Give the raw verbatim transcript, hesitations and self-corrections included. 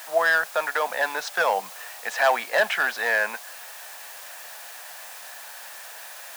Warrior, Thunderdome, and this film is how he enters in